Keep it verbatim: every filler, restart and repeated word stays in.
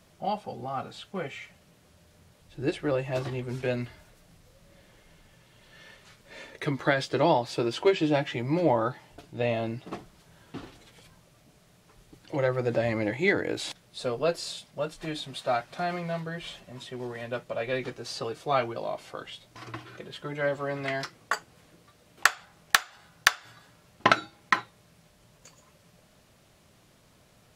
awful lot of squish. So this really hasn't even been compressed at all. So the squish is actually more than whatever the diameter here is. So let's let's do some stock timing numbers and see where we end up, but I gotta get this silly flywheel off first. Get a screwdriver in there.